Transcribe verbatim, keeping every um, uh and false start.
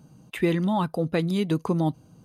Actuellement accompagné de commentaires.